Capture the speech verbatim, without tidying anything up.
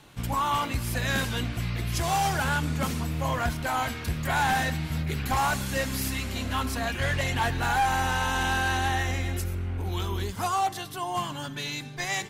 twenty-seven, make sure I'm drunk before I start to drive. Get caught lip-syncing on Saturday Night Live. Well, we all just wanna be big